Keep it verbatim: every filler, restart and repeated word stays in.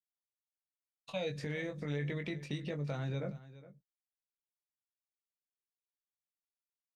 अच्छा, theory of relativity थी क्या, बताना जरा।